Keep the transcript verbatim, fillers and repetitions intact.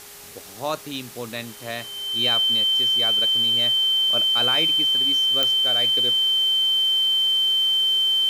बहुत ही इम्पोर्टेंट है, ये आपने अच्छे से याद रखनी है। और अलाइड की सर्विस वर्ष का अलाइड का